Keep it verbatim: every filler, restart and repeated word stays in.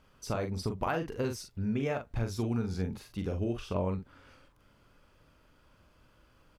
zeigen, sobald es mehr Personen sind, die da hochschauen,